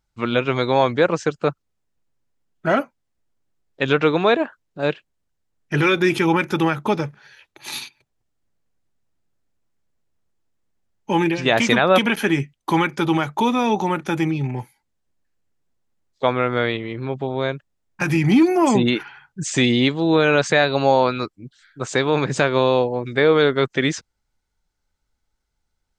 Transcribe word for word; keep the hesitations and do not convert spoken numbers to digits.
Por el otro me como en perro, ¿cierto? ¿Ah? ¿El otro cómo era? A ver. El otro tenés que comerte a tu mascota. O mira, Ya, ¿qué, si nada, qué preferís? ¿Comerte a tu mascota o comerte a ti mismo? cómprame a mí mismo, pues weón. ¿A ti mismo? Sí, sí, pues weón, o sea, como, no, no sé, pues me saco un dedo, me lo cauterizo.